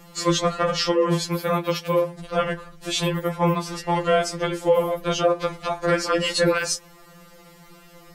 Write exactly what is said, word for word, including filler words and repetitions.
Слышно хорошо, несмотря на то, что динамик, точнее микрофон у нас располагается далеко даже от производительности.